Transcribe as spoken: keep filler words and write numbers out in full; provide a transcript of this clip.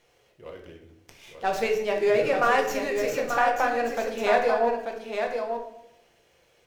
i øjeblikket. Lars Svendsen, jeg hører ikke meget tillid til centralbankerne for de her derovre, for de her derovre.